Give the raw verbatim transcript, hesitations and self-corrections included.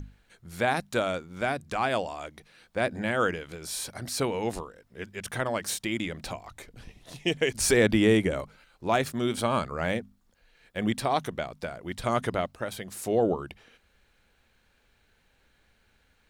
that uh, that dialogue, that narrative is, I'm so over it. it it's kind of like stadium talk in San Diego. Life moves on, right? And we talk about that. We talk about pressing forward.